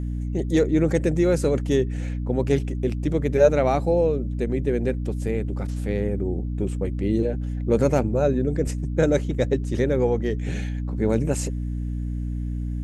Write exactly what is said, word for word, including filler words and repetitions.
Yo, yo nunca he entendido eso porque como que el, el tipo que te da trabajo te permite vender, no sé, tu café, tu, tu sopaipilla, lo tratas mal. Yo nunca he entendido la lógica del chileno como que, como que maldita sea.